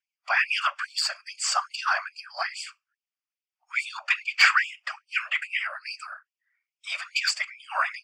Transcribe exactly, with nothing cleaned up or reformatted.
by another person at some time in your life. When you've been betrayed, don't indignate either. Even just ignoring it